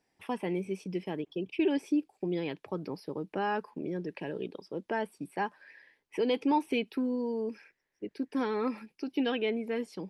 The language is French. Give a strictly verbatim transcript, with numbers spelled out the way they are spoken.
Parfois, ça nécessite de faire des calculs aussi, combien il y a de prot dans ce repas, combien de calories dans ce repas, si ça. C'est- Honnêtement, c'est tout, c'est tout un, toute une organisation.